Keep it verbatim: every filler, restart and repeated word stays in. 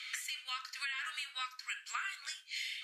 say walk through it. I don't mean walk through it blindly.